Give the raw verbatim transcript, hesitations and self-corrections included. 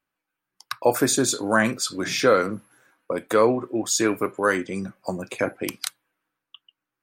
Officers' ranks were shown by gold or silver braiding on the kepi.